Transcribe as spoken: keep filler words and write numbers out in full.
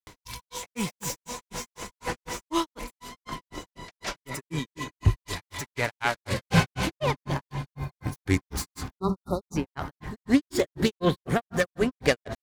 to eat. To get out of here. It's Beatles. Mum calls you out. These Beatles grab their winkers.